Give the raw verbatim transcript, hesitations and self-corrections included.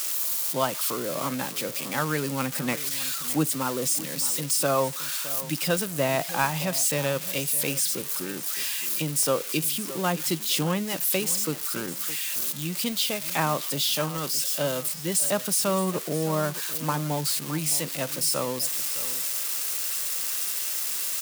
Like, for real, I'm not joking. I really want to connect with my listeners. And so because of that, I have set up a Facebook group. And so if you would like to join that Facebook group, you can check out the show notes of this episode or my most recent episodes.